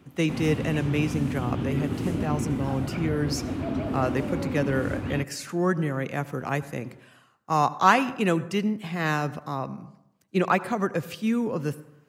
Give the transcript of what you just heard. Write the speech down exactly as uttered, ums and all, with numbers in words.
They did an amazing job. They had ten thousand volunteers. Uh, they put together an extraordinary effort, I think. Uh, I, you know, didn't have, um, you know, I covered a few of the